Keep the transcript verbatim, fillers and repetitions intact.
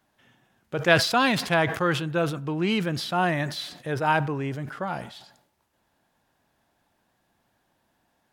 But that science tag person doesn't believe in science as I believe in Christ.